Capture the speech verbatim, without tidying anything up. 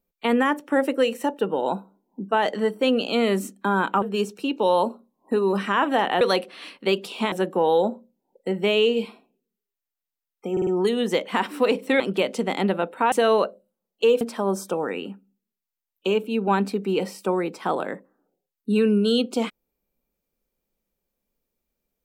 And that's perfectly acceptable. But the thing is, uh, of these people who have that, as, like, they can't as a goal, they they lose it halfway through and get to the end of a project. So if you tell a story, if you want to be a storyteller, you need to